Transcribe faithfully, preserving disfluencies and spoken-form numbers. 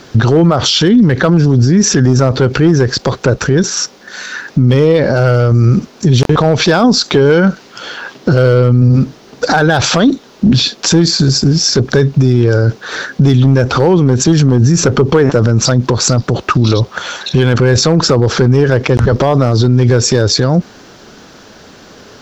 gros marché, mais comme je vous dis, c'est les entreprises exportatrices. Mais euh, j'ai confiance que euh, à la fin, tu sais, c'est, c'est peut-être des, euh, des lunettes roses, mais tu sais, je me dis, ça peut pas être à vingt-cinq pour cent pour tout, là. J'ai l'impression que ça va finir à quelque part dans une négociation.